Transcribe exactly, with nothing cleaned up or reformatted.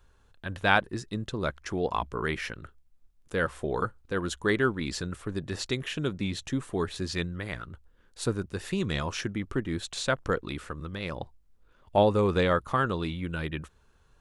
and that is intellectual operation. Therefore, there was greater reason for the distinction of these two forces in man, so that the female should be produced separately from the male, although they are carnally united.